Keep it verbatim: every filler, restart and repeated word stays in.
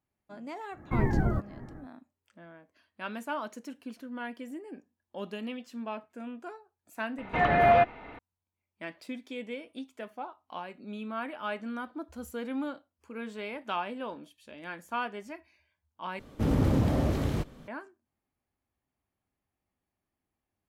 Neler parçalanıyor değil mi? Evet. Ya mesela Atatürk Kültür Merkezi'nin o dönem için baktığında sen de biliyorsun. Yani Türkiye'de ilk defa ay, mimari aydınlatma tasarımı projeye dahil olmuş bir şey. Yani sadece aydınlatma